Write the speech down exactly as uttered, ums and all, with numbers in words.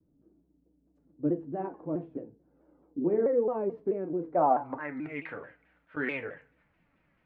But it's that question. Where do I stand with God, my Maker, Creator?